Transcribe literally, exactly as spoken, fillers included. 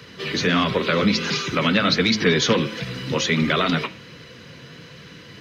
que se llama Protagonistas. La mañana se viste de sol o se engalana